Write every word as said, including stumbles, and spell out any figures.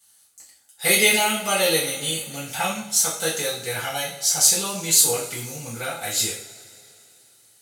हेइडेनआ बादायलायनायनि मोनथाम साबटाइटेल देरहानाय सासेल' मिस वर्ल्ड बिमुं मोनग्रा आइजो।